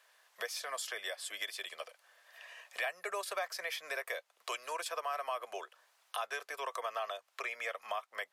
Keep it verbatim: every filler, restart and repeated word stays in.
Western Australia സ്വീകരിച്ചിരിക്കുന്നത്. രണ്ട് dose vaccination നിരക്ക് തൊണ്ണൂറ് ശതമാനമാകുമ്പോൾ അതിർത്തി തുറക്കുമെന്നാണ് പ്രീമിയർ മാർക്ക് മെഗ്